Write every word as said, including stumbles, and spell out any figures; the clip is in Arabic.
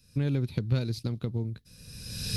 اللي بتحبها الاسلام كابونج؟